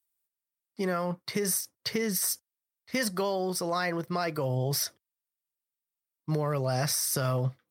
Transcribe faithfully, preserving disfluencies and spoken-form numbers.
you know, his his his goals align with my goals, more or less. So